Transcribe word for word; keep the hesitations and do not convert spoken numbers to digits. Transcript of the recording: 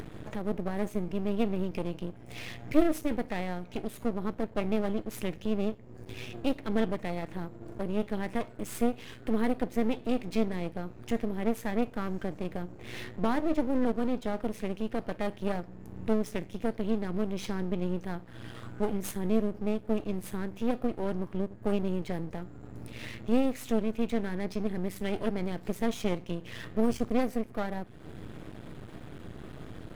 था वो दोबारा जिंदगी में ये नहीं करेगी। फिर उसने बताया कि उसको वहाँ पर पढ़ने वाली उस लड़की ने एक अमल बताया था और ये कहा था इससे तुम्हारे कब्जे में एक जिन आएगा जो तुम्हारे सारे काम कर देगा। बाद में जब उन लोगों ने जाकर उस लड़की का पता किया तो उस लड़की का कहीं नामो निशान भी नहीं था। वो इंसानी रूप में कोई इंसान थी या कोई और मखलूक कोई नहीं जानता। ये एक स्टोरी थी जो नाना जी ने हमें सुनाई और मैंने आपके साथ शेयर की। बहुत शुक्रिया जुल्फ़कार आप